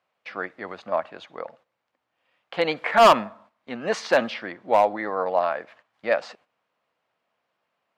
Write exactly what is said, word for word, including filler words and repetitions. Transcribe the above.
it was not his will. Can he come in this century while we are alive? Yes.